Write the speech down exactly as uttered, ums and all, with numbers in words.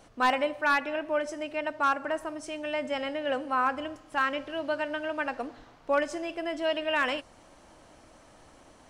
മരടിൽ ഫ്ളാറ്റുകൾ പൊളിച്ചു നീക്കേണ്ട പാർപ്പിട സമുച്ചയങ്ങളിലെ ജനലുകളും വാതിലും സാനിറ്ററി ഉപകരണങ്ങളും അടക്കം പൊളിച്ചു നീക്കുന്ന ജോലികളാണ്